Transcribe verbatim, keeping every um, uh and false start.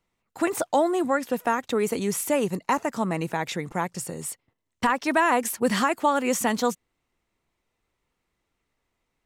Quince only works with factories that use safe and ethical manufacturing practices. Pack your bags with high-quality essentials